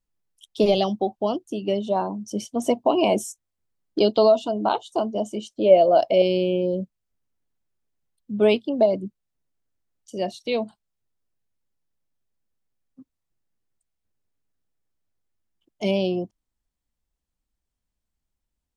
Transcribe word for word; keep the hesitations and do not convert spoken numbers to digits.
que ela é um pouco antiga já. Não sei se você conhece. E eu tô gostando bastante de assistir ela. É Breaking Bad. Você já assistiu? É,